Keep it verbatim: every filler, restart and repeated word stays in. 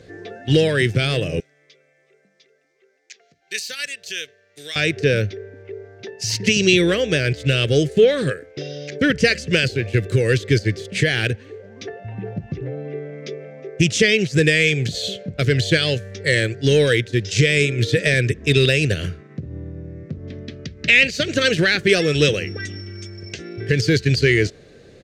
Lori Vallow, decided to write a steamy romance novel for her. Through text message, of course, because it's Chad. He changed the names of himself and Lori to James and Elena. And sometimes Raphael and Lily. Consistency is